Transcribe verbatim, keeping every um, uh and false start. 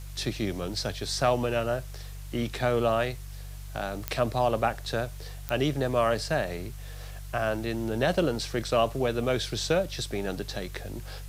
to humans, such as Salmonella, E. coli, um, Campylobacter, and even M R S A. And in the Netherlands, for example, where the most research has been undertaken,